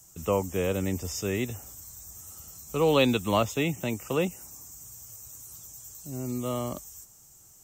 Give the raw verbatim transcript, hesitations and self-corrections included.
the dog there and intercede. But all ended nicely, thankfully. And uh,